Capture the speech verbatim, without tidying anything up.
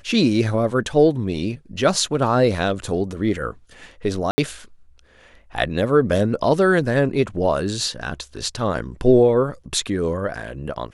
She, however, told me just what I have told the reader. His life had never been other than it was at this time, poor, obscure, and